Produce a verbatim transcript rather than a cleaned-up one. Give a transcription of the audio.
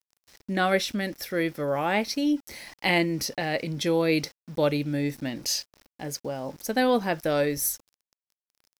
nourishment through variety, and uh, enjoyed body movement as well. So they all have those